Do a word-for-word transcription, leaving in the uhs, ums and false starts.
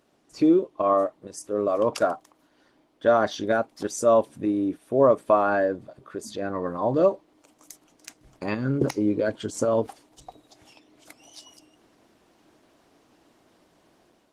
two are Mister La Roca. Josh, you got yourself the four of five Cristiano Ronaldo. And you got yourself